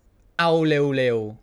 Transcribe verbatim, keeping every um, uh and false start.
เอาเร็วๆ